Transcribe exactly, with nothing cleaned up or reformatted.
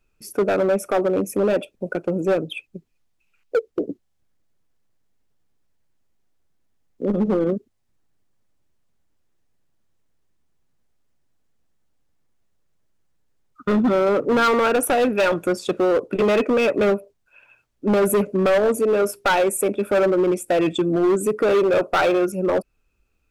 estudar numa escola no ensino médio com catorze anos. Tipo. Uhum. Uhum. Não, não era só eventos. Tipo, primeiro que me- meu, meus irmãos e meus pais sempre foram do Ministério de Música, e meu pai e meus irmãos